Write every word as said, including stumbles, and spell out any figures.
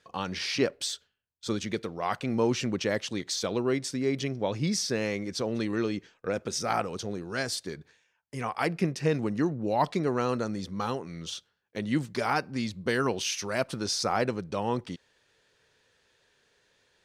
on ships so that you get the rocking motion, which actually accelerates the aging. While he's saying it's only really, or reposado, it's only rested. You know, I'd contend when you're walking around on these mountains and you've got these barrels strapped to the side of a donkey,